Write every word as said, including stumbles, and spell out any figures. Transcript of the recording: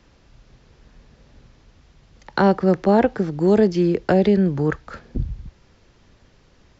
аквапарк в городе оренбург